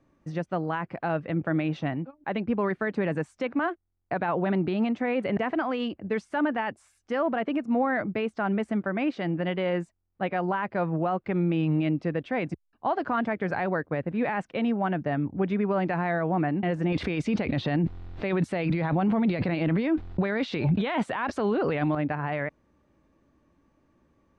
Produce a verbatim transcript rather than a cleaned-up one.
is just the lack of information. I think people refer to it as a stigma about women being in trades. And definitely there's some of that still, but I think it's more based on misinformation than it is like a lack of welcoming into the trades. All the contractors I work with, if you ask any one of them, would you be willing to hire a woman as an H V A C technician? They would say, do you have one for me? Do you, can I interview? Where is she? Yes, absolutely. I'm willing to hire.